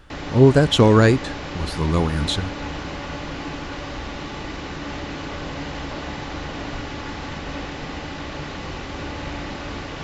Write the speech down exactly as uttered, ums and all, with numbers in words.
"Oh, that's all right," was the low answer.